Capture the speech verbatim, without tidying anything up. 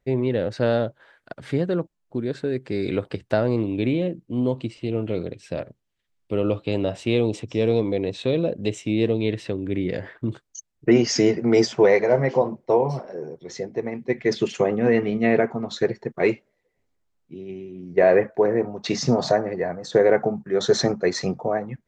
Sí, mira, o sea, fíjate lo curioso de que los que estaban en Hungría no quisieron regresar, pero los que nacieron y se criaron en Venezuela decidieron irse a Hungría. Sí, sí, mi suegra me contó eh, recientemente que su sueño de niña era conocer este país. Y ya después de muchísimos años, ya mi suegra cumplió sesenta y cinco años,